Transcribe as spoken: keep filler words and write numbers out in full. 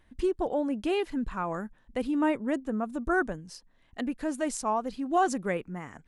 People only gave him power that he might rid them of the Bourbons, and because they saw that he was a great man.